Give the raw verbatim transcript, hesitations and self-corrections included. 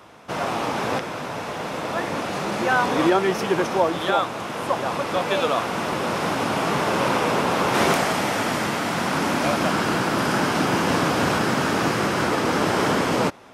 Il vient de ici, dépêche-toi. Viens, sortez de là.